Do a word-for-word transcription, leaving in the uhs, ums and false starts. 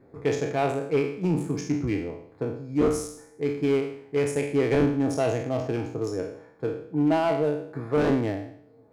porque esta casa é insustituível. Portanto, e esse é que é, essa é que é a grande mensagem que nós queremos trazer. Portanto, nada que venha